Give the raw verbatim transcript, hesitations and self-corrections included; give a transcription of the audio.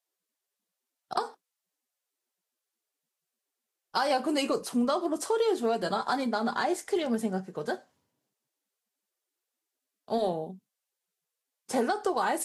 어? 아, 야, 근데 이거 정답으로 처리해줘야 되나? 아니, 나는 아이스크림을 생각했거든? 어. 젤라또가